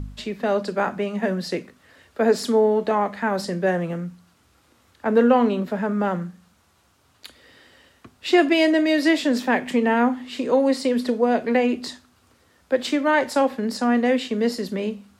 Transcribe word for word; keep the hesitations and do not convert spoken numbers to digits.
she felt about being homesick for her small, dark house in Birmingham, and the longing for her mum. She'll be in the musician's factory now. She always seems to work late, but she writes often, so I know she misses me.